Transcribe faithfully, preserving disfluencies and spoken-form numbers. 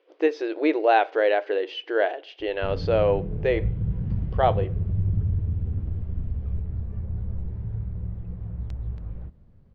this is, we left right after they stretched, you know, so they probably